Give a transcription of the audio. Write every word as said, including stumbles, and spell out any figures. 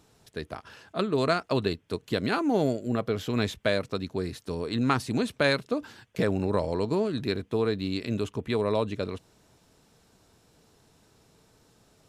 età. Allora ho detto, chiamiamo una persona esperta di questo, il massimo esperto, che è un urologo, il direttore di endoscopia urologica dello